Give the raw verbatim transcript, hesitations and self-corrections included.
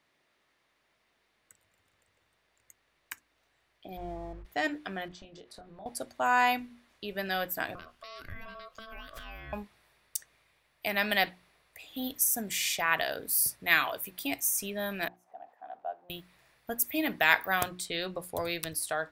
And then I'm going to change it to multiply, even though it's not going to. And I'm going to paint some shadows. Now, if you can't see them, that's going to kind of bug me. Let's paint a background too before we even start